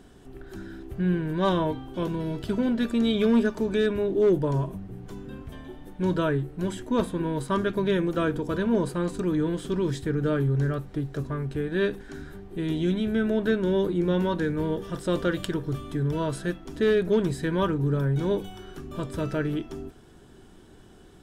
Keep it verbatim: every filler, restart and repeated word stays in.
うん、まあ、あの、基本的によんひゃくゲームオーバーの台、もしくはそのさんびゃくゲーム台とかでもさんスルー、よんスルーしてる台を狙っていった関係で、えー、ユニメモでの今までの初当たり記録っていうのは設定後に迫るぐらいの初当たり